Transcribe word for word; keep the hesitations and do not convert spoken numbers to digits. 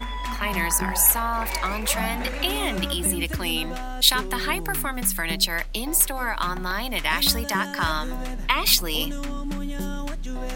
Recliners are soft, on-trend, and easy to clean. Shop the high-performance furniture in-store or online at Ashley dot com. Ashley.